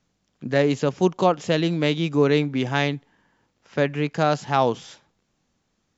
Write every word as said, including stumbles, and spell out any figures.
there is a food court selling Maggi Goreng behind Frederica's house